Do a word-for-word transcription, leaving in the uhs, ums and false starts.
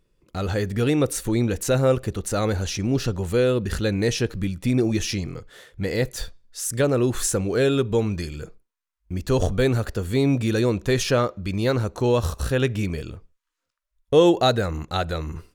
על האתגרים הצפויים לצה"ל כתוצאה מהשימוש הגובר בכלי נשק בלתי מאוישים, מאת סגן אלוף סמואל בומדיל. מתוך בין הכתבים גיליון תשע, בניין הכוח חלק ג'. או אדם, אדם,